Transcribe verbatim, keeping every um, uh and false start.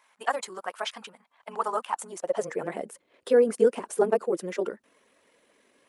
The other two looked like fresh countrymen, and wore the low caps in use by the peasantry on their heads, carrying steel caps slung by cords from their shoulder.